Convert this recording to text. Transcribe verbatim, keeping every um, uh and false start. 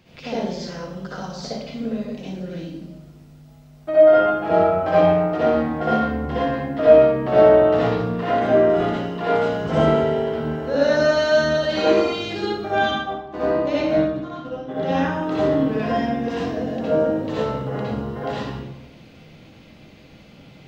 Kelly's album called September in the Rain.